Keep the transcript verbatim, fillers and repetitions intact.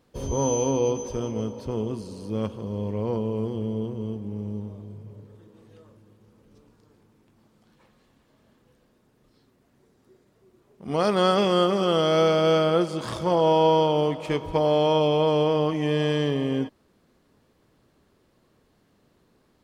فاطمة الزهراء من از خاک پای